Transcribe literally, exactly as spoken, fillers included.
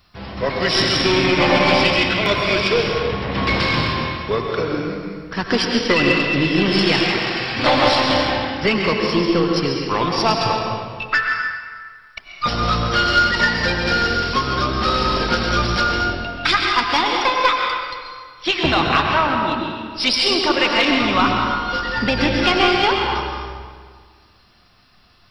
隠し層の話に科学の勝負。わかる？隠し層に水の視野。全国浸透中。from Sato。皮膚の赤鬼、湿疹かぶれかゆみにはべたつかないよ。